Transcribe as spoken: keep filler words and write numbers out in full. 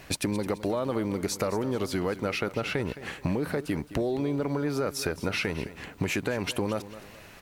многопланово и многосторонне развивать наши отношения. Мы хотим полной нормализации отношений. Мы считаем, что у нас